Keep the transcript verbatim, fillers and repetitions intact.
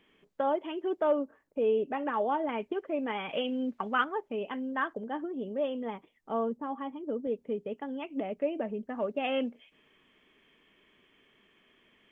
tới tháng thứ tư thì ban đầu á, là trước khi mà em phỏng vấn á, thì anh đó cũng có hứa hẹn với em là ờ, sau hai tháng thử việc thì sẽ cân nhắc để ký bảo hiểm xã hội cho em.